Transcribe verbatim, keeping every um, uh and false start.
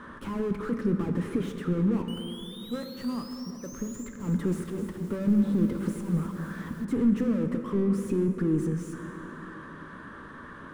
carried quickly by the fish to a rock, where it chanced that the prince had come to escape the burning heat of summer and to enjoy the cool sea breezes.